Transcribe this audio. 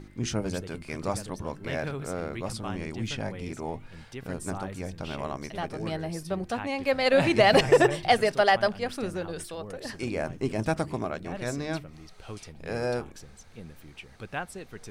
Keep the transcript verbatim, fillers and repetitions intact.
műsorvezetőként, gasztroblogger, gasztronómiai újságíró, nem tudom, kihagytam-e valamit. Látod, milyen nehéz bemutatni engem erről röviden, ezért találtam ki a főzőnő szót. Igen, igen, tehát akkor maradjunk ennél.